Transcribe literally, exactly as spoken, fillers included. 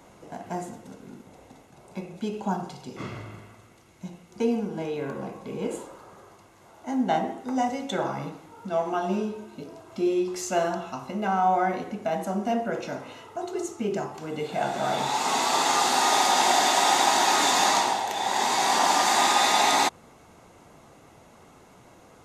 as a big quantity, a thin layer like this, and then let it dry. Normally it takes uh, half an hour, it depends on temperature, but we speed up with the hair drying.